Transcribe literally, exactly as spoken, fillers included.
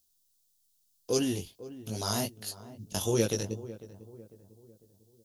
قول لي، انا معاك. اخويا كده كده.